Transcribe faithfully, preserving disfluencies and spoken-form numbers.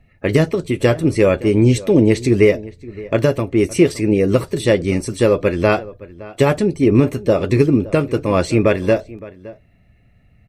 Arjatak chi chatum sewate nishtung nishtigle ardatang pe chexigni lakhtar shajin silchala parila chatum ti mantata diglim tamta tawashin barila